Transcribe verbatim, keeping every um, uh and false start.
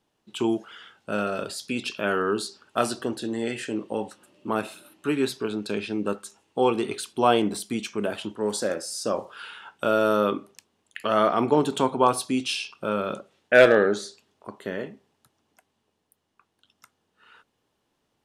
to uh, speech errors as a continuation of my previous presentation that already explained the speech production process. So uh, uh, I'm going to talk about speech uh, errors. Okay.